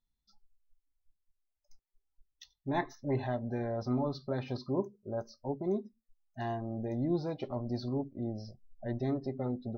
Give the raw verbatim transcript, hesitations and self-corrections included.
Next, we have the small splashes group. Let's open it, and the usage of this group is identical to